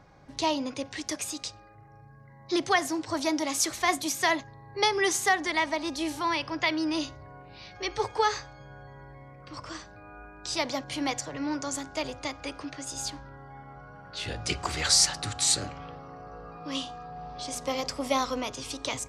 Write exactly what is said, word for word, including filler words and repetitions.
Kain était plus toxique. Les poisons proviennent de la surface du sol. Même le sol de la vallée du vent est contaminé. Mais pourquoi? Pourquoi? Qui a bien pu mettre le monde dans un tel état de décomposition? Tu as découvert ça toute seule? Oui, j'espérais trouver un remède efficace